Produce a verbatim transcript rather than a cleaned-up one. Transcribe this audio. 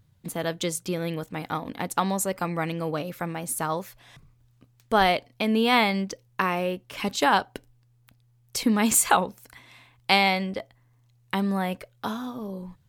instead of just dealing with my own. It's almost like I'm running away from myself. But in the end, I catch up to myself and I'm like, oh,